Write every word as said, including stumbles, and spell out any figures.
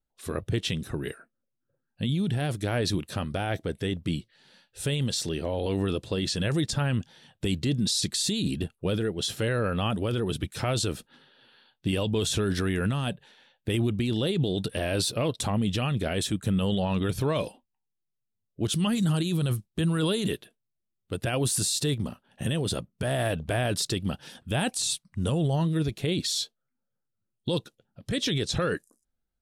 for a pitching career. And you'd have guys who would come back, but they'd be famously all over the place. And every time they didn't succeed, whether it was fair or not, whether it was because of the elbow surgery or not, they would be labeled as, oh, Tommy John guys who can no longer throw, which might not even have been related. But that was the stigma, and it was a bad, bad stigma. That's no longer the case. Look, a pitcher gets hurt.